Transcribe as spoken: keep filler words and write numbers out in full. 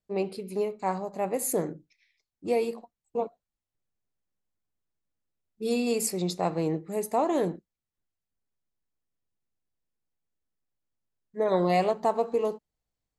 também que vinha carro atravessando. E aí, isso, a gente estava indo pro restaurante. Não, ela estava pilotando